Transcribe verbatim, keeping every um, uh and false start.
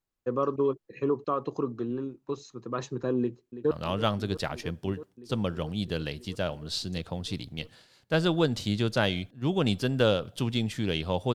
برضو الحلو بتاعه تخرج بالليل بص ما تبقاش متلج.然后让这个甲醛不这么容易的累积在我们的室内空气里面。但是问题就在于，如果你真的住进去了以后，或